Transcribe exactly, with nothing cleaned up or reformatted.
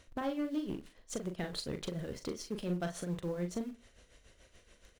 "By your leave," said the counsellor to the hostess, who came bustling towards him.